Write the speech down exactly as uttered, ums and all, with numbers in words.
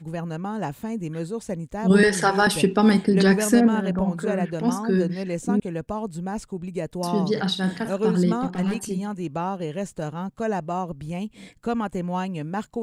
gouvernement la fin des mesures sanitaires. Oui, ça va, je ne suis pas Michael le Jackson. Le gouvernement a répondu donc, à la demande, que... ne laissant que le port du masque obligatoire. Heureusement, les clients des bars et restaurants collaborent bien, comme en témoigne Marco